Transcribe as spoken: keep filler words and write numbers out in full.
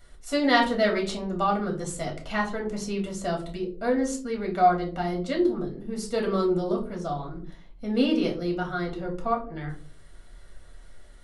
Soon after their reaching the bottom of the set, Catherine perceived herself to be earnestly regarded by a gentleman who stood among the lookers-on, immediately behind her partner.